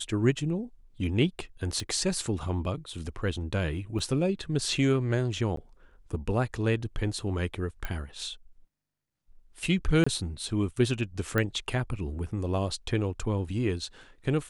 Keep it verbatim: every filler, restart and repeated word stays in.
most original, unique and successful humbugs of the present day was the late Monsieur Mangin, the black-lead pencil maker of Paris. Few persons who have visited the French capital within the last ten or twelve years can have